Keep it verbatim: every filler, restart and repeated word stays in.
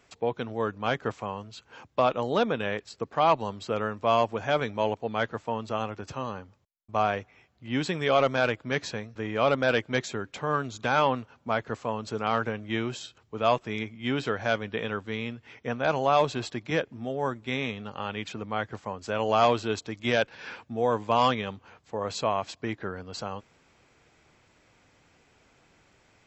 spoken word microphones, but eliminates the problems that are involved with having multiple microphones on at a time. By using the automatic mixing, the automatic mixer turns down microphones that aren't in use without the user having to intervene, and that allows us to get more gain on each of the microphones. That allows us to get more volume for a soft speaker in the sound.